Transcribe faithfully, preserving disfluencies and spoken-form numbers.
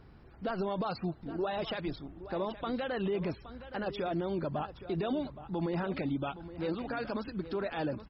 za zama ba su ruwa ya shafe su. Kamar bangaren Lagos ana cewa nan gaba idan ba mu yi hankali ba yanzu kaga kamar su Victoria Island